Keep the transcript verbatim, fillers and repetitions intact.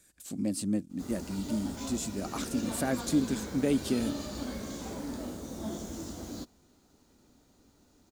voor mensen met, ja, die, die tussen de achttien en vijfentwintig een beetje